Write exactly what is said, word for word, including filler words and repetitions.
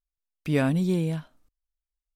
bjørnejæger